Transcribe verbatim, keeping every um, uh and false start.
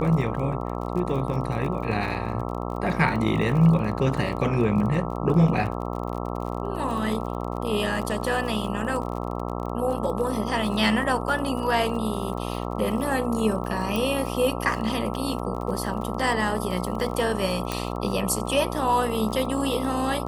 quá nhiều thôi, chứ tôi không thấy gọi là tác hại gì đến gọi là cơ thể con người mình hết, đúng không bạn? Đúng rồi, thì uh, trò chơi này nó đâu môn bộ môn thể thao này nha, nó đâu có liên quan gì đến uh, nhiều cái khía cạnh hay là cái gì của cuộc sống chúng ta đâu, chỉ là chúng ta chơi về để giảm stress thôi, vì cho vui vậy thôi.